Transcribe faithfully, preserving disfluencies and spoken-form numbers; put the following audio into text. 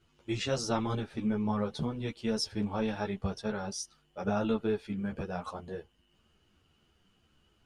بیش از زمان فیلم ماراتن یکی از فیلم‌های هری پاتر است و به علاوه فیلم پدرخوانده.